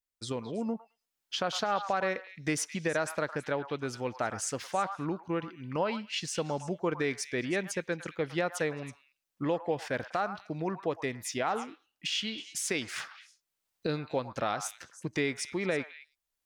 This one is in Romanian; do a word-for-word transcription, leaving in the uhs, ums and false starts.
sezonul unu, și așa apare deschiderea asta către autodezvoltare, să fac lucruri noi și să mă bucur de experiențe, pentru că viața e un loc ofertant cu mult potențial și safe. În contrast, cu te expui la